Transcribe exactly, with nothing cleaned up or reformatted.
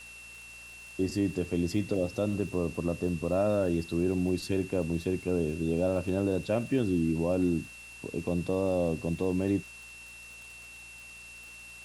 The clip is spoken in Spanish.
Sí, sí, te felicito bastante por, por la temporada y estuvieron muy cerca, muy cerca de, de llegar a la final de la Champions y igual eh, con todo, con todo mérito